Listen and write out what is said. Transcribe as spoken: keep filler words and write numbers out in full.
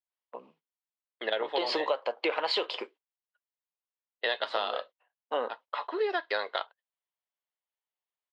なるほど、ね、すごかったっていう話を聞く。え、なんかさ、うん、あ、格ゲーだっけ、なんか